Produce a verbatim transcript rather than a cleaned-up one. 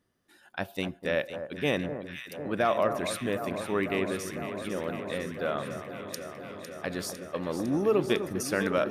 I think that, again, without Arthur Smith and Corey Davis, and, you know, and, and um, I just, I'm a little bit concerned about